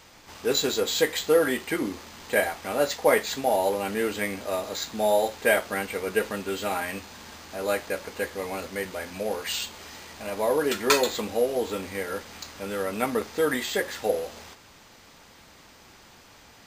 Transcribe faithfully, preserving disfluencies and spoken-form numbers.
This is a six thirty-two tap. Now that's quite small, and I'm using a, a small tap wrench of a different design. I like that particular one. It's made by Morse. And I've already drilled some holes in here, and they're a number thirty-six hole.